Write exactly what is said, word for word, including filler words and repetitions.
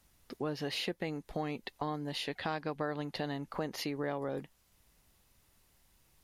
was a shipping point on the Chicago, Burlington and Quincy Railroad.